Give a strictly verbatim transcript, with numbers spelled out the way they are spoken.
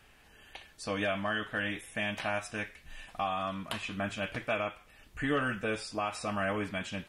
So yeah, Mario Kart eight, fantastic. Um, I should mention I picked that up, pre-ordered this last summer. I always mention it.